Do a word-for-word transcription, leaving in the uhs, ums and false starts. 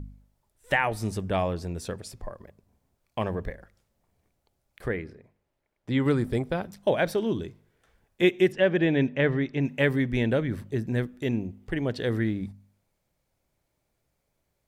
thousands of dollars in the service department on a repair. Crazy. Do you really think that? Oh, absolutely. It, it's evident in every in every B M W, in, in pretty much every